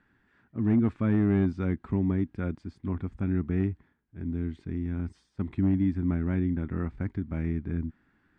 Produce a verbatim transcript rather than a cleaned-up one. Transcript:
A ring of fire is uh, Chromite, uh, just north of Thunder Bay, and there's a uh, some communities in my riding that are affected by it. And